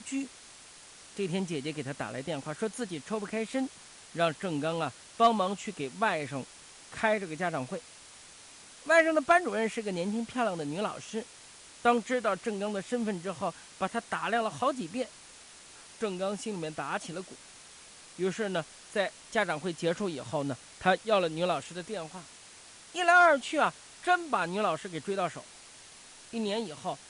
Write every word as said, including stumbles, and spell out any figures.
居。这天姐姐给他打来电话，说自己抽不开身，让郑刚啊帮忙去给外甥开这个家长会。外甥的班主任是个年轻漂亮的女老师，当知道郑刚的身份之后，把他打量了好几遍。郑刚心里面打起了鼓，于是呢，在家长会结束以后呢，他要了女老师的电话，一来二去啊，真把女老师给追到手。一年以后，